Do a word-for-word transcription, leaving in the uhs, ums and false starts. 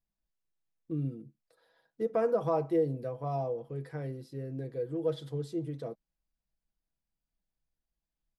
嗯，一般的话，电影的话，我会看一些那个，如果是从兴趣角